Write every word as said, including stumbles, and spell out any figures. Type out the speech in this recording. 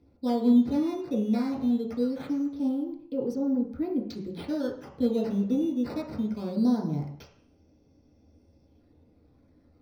Well, when John the Mountain of Jerusalem came, it was only printed to the church. There wasn't any reception card among it.